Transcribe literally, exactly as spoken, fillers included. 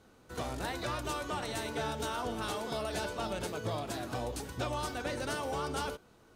Fun ain't got no money, ain't got no home. All I got's loving in my crawdad hole. No one that pays and no one that